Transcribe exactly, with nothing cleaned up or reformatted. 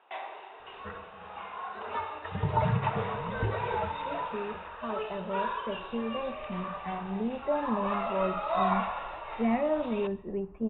However, speculation and little name was in general use within